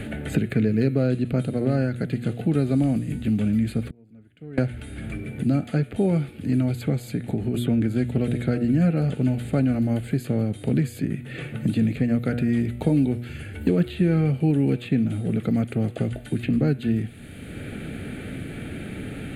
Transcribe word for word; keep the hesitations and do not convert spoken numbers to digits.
Serikali ya Labour yajipata babaya katika kura za maoni jimboni New South Wales na Victoria, na I P O A ina wasiwasi kuhusu ongezeko la utekaji nyara unaofanywa na maafisa wa polisi nchini Kenya, wakati Kongo yawachia huru wa China waliokamatwa kwa uchimbaji